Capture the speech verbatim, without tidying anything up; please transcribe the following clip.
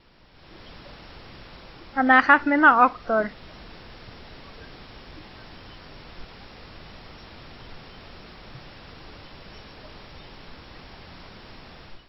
انا اخاف منها اكتر.